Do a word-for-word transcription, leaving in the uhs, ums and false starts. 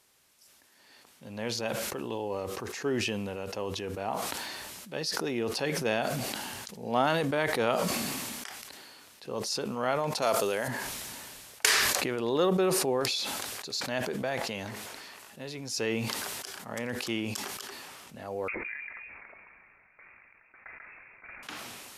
And there's that little uh, protrusion that I told you about. Basically, you'll take that, line it back up till it's sitting right on top of there. Give it a little bit of force to snap it back in. And as you can see, our inner key now works.